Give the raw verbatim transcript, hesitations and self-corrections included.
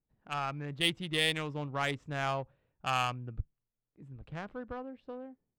Um, and then J T Daniels on rights now. Um, the is the McCaffrey brother still there?